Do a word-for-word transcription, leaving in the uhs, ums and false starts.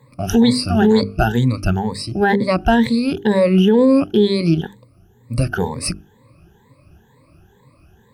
en France, oui, euh, oui. Paris notamment aussi. Ouais, il y a Paris, euh, Lyon et Lille. D'accord. C'est